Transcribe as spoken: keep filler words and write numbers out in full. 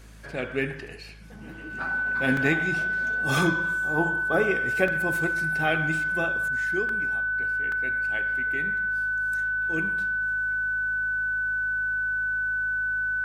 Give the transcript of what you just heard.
Advent ist. Dann denke ich, oh, oh weia, ich hatte vor vierzehn Tagen nicht mal auf dem Schirm gehabt, dass die Adventzeit beginnt. Und